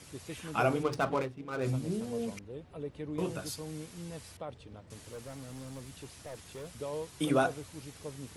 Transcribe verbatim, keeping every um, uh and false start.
Ale mimo está por encima de samorządy, ale kierują zupełnie inne wsparcie na ten program, a mianowicie wsparcie do końcowych użytkowników.